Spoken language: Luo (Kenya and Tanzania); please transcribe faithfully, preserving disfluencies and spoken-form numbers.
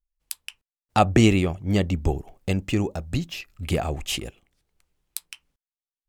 Abiriyo nyadiboro en piero abich gi auchiel.